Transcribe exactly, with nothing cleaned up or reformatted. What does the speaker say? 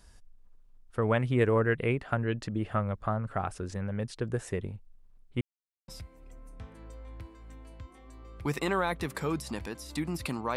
For when he had ordered eight hundred to be hung upon crosses in the midst of the city, he... With interactive code snippets, students can write